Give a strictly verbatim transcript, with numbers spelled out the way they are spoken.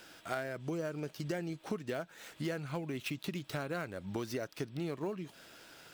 ئایا بۆ یارمەتیدانی کوردە یان هەوڵێکی تری تارانە بۆ زیادکردنی ڕۆڵی